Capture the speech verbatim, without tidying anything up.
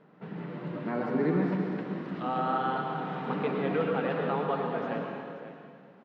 Nah, sendiri Mas? Uh, makin hedon kali ya, terutama buat investasi.